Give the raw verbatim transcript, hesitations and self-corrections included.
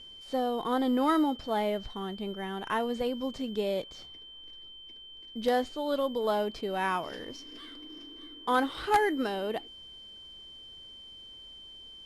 So on a normal play of Haunting Ground, I was able to get just a little below two hours. On hard mode,